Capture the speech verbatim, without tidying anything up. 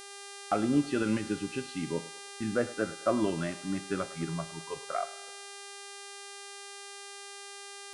All'inizio del mese successivo, Sylvester Stallone mette la firma sul contratto.